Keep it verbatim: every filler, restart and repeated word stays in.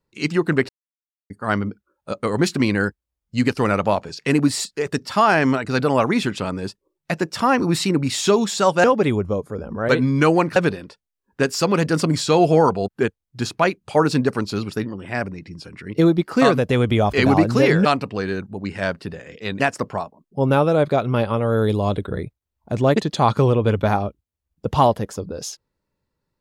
if you're convicted of a crime uh, or misdemeanor, you get thrown out of office. And it was at the time, because I've done a lot of research on this, at the time it was seen to be so self-evident. Nobody would vote for them, right? But no one evident that someone had done something so horrible that despite partisan differences, which they didn't really have in the eighteenth century. It would be clear um, that they would be off the ballot. It would be clear. Then, contemplated what we have today. And that's the problem. Well, now that I've gotten my honorary law degree, I'd like to talk a little bit about the politics of this.